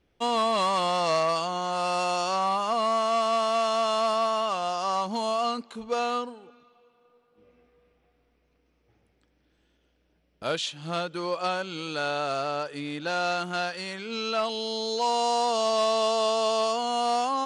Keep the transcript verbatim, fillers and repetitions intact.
الله أكبر أشهد أن لا إله إلا الله